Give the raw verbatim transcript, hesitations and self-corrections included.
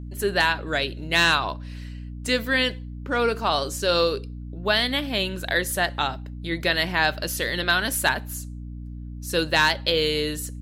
to that right now. Different protocols. So when hangs are set up, you're going to have a certain amount of sets. So that is